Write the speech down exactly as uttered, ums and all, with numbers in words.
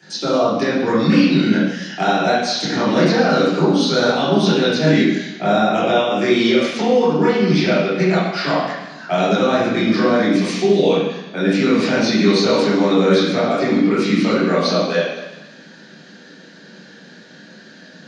Star Deborah Meaden. Uh, that's to come later, of course. Uh, I'm also going to tell you uh, about the Ford Ranger, the pickup truck uh, that I have been driving for Ford. And if you ever fancied yourself in one of those, in fact, I think we put a few photographs up there.